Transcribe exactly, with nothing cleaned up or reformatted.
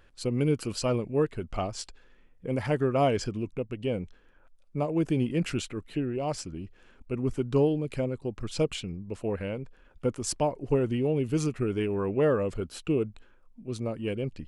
Some minutes of silent work had passed, and the haggard eyes had looked up again, not with any interest or curiosity, but with a dull mechanical perception beforehand that the spot where the only visitor they were aware of had stood was not yet empty.